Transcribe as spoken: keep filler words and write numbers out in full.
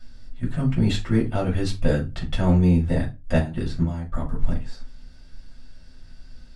You come to me straight out of his bed to tell me that that is my proper place.